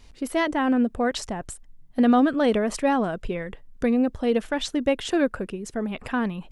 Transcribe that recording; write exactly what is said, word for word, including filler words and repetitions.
She sat down on the porch steps, and a moment later Estrella appeared, bringing a plate of freshly baked sugar cookies from Aunt Connie.